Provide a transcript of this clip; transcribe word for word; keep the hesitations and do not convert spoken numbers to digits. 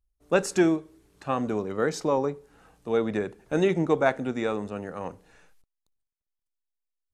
Let's do Tom Dooley very slowly, the way we did. And then you can go back and do the other ones on your own.